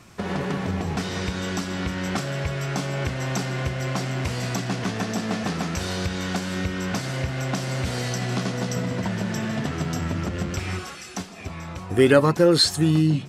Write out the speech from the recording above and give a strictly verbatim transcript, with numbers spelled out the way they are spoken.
Vydavatelství